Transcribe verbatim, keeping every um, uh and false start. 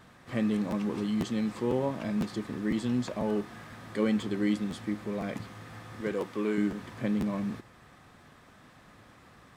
depending on what they're using him for, and there's different reasons. I'll go into the reasons people like red or blue depending on